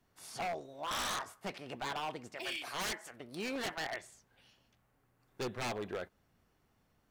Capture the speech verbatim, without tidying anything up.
so lost thinking about all these different parts of the universe. They'd probably direct